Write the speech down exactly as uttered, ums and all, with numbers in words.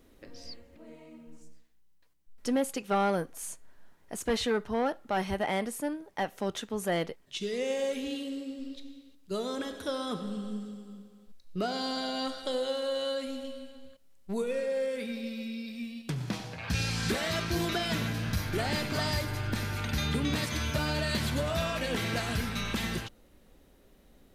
Domestic violence. A special report by Heather Anderson at four Z Z Z. Change gonna come my way. Black woman, black life, domestic violence, water life.